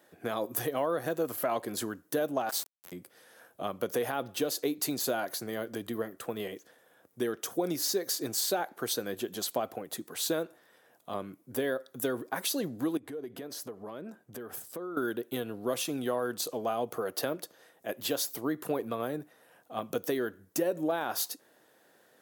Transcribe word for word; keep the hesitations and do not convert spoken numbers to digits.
Now, they are ahead of the Falcons, who were dead last week, uh, but they have just eighteen sacks, and they are, they do rank twenty-eighth. They are twenty-sixth in sack percentage at just five point two percent. Um, they're they're actually really good against the run. They're third in rushing yards allowed per attempt at just three point nine, uh, but they are dead last